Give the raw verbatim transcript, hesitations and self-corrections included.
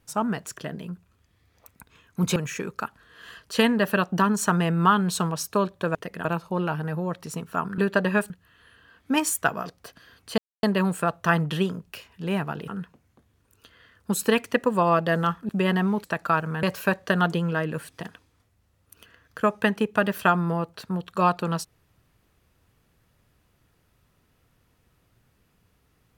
sammetsklänning. Hon kände sjuka. Kände för att dansa med en man som var stolt över att hålla henne hårt i sin famn. Lutade höften. Mest av allt kände hon för att ta en drink, leva lite. Hon sträckte på vaderna, benen mot karmen, lät fötterna dingla i luften. Kroppen tippade framåt mot gatornas